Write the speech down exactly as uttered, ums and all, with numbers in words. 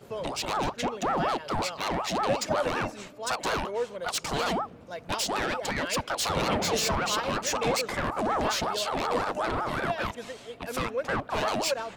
phone. It's extremely flat as well. It's really easy flat outdoors when it's clean, like not windy at night. It's five neighbors that freak out. Yeah, because it, it, I mean, when, when I do it outdoors,